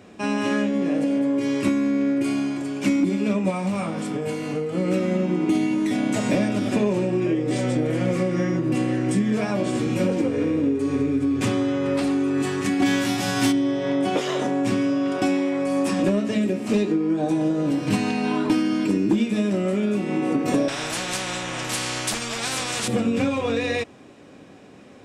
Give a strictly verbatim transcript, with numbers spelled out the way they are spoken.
You know my heart's been burned, and the phone rings turned two hours to nowhere. Nothing to figure out, leaving a room for nowhere.